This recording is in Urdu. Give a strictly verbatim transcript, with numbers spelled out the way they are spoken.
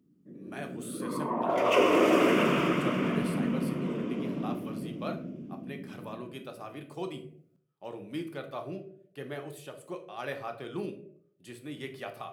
میں غصے سے پاگل ہو گیا جب میں نے سائبر سیکیورٹی کی خلاف ورزی پر اپنے گھر والوں کی تصاویر کھو دی، اور امید کرتا ہوں کہ میں اس شخص کو آڑے ہاتھوں لوں جس نے یہ کیا تھا۔